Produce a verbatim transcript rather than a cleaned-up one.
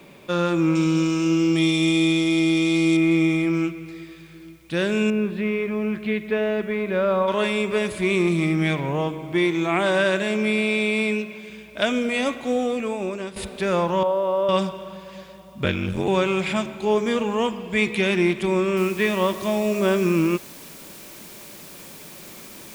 آمين. تنزيل الكتاب لا ريب فيه من رب العالمين. أم يقولون افتراه بل هو الحق من ربك لتنذر قوما